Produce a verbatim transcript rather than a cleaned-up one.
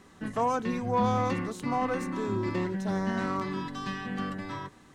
Thought he was the smartest dude in town.